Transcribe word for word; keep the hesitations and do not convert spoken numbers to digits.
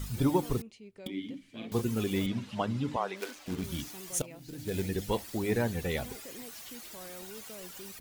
ധ്രുവപ്രദേശങ്ങളിലെയും മഞ്ഞുപാളികൾ ഉരുകി സമുദ്ര ജലനിരപ്പ് ഉയരാനിടയാകും.